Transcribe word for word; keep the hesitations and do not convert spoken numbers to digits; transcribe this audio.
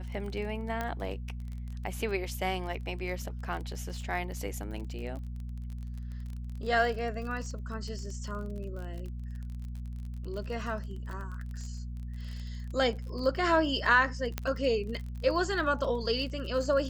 of him doing that. Like, I see what you're saying. Like, maybe your subconscious is trying to say something to you. Yeah, like, I think my subconscious is telling me, like, look at how he acts. Like, look at how he acts. Like, okay, it wasn't about the old lady thing. It was the way